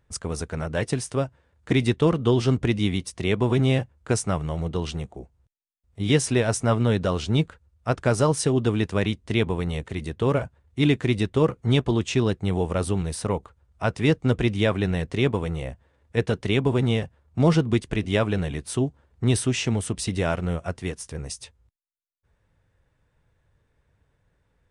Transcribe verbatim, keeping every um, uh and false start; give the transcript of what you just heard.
законодательства, кредитор должен предъявить требования к основному должнику. Если основной должник отказался удовлетворить требования кредитора или кредитор не получил от него в разумный срок ответ на предъявленное требование, это требование может быть предъявлено лицу, несущему субсидиарную ответственность.